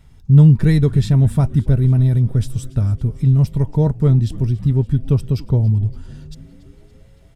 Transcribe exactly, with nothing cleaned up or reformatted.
Non credo che siamo fatti per rimanere in questo stato. Il nostro corpo è un dispositivo piuttosto scomodo.